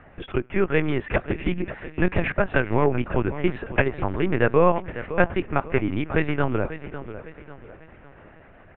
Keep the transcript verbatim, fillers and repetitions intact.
Structure, Rémi Escarpefig ne cache pas sa joie au micro de Chris Alessandri, mais d'abord Patrick Martellini, président de la